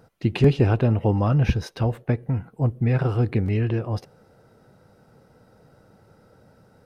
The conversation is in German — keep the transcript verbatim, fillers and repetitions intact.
Die Kirche hat ein romanisches Taufbecken und mehrere Gemälde aus